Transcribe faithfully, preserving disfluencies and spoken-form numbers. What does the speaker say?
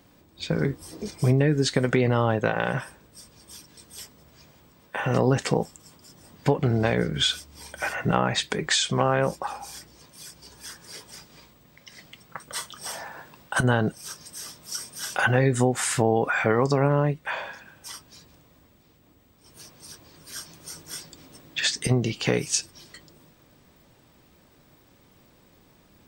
So we know there's going to be an eye there, and a little button nose, and a nice big smile. And then an oval for her other eye, just indicate